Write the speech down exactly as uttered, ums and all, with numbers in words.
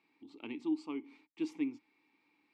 And it's also just things